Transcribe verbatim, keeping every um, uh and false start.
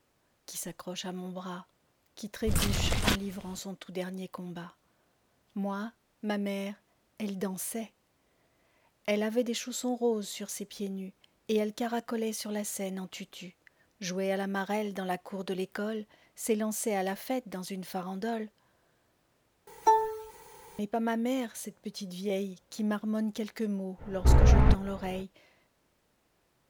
qui s'accroche à mon bras, qui trébuche en livrant son tout dernier combat. Moi, ma mère, elle dansait. Elle avait des chaussons roses sur ses pieds nus, et elle caracolait sur la scène en tutu, jouait à la marelle dans la cour de l'école, s'élançait à la fête dans une farandole. Mais pas ma mère, cette petite vieille, qui marmonne quelques mots lorsque je tends l'oreille.